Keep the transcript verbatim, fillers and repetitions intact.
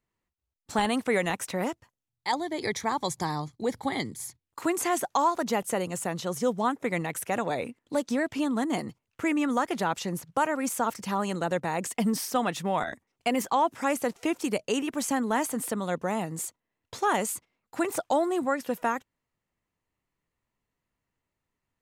Planning for your next trip? Elevate your travel style with Quince. Quince has all the jet-setting essentials you'll want for your next getaway, like European linen, premium luggage options, buttery soft Italian leather bags, and so much more. And is all priced at fifty to eighty percent less than similar brands. Plus, Quince only works with factories.